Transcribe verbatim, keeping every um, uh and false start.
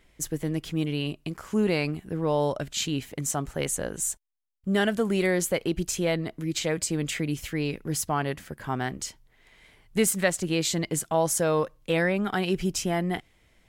within the community, including the role of chief in some places. None of the leaders that A P T N reached out to in Treaty three responded for comment. This investigation is also airing on A P T N.